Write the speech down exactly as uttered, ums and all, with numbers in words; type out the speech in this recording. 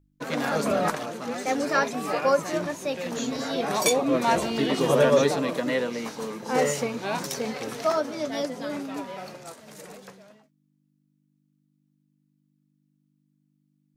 Der muss auch die Goldführersäcke hier nach oben machen. Die liggen voor nooit zo'n kaneren liggen. Ah, sim. Sim.